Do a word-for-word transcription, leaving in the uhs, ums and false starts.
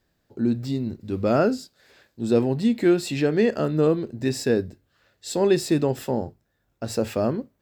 Le din de base, nous avons dit que si jamais un homme décède sans laisser d'enfant à sa femme,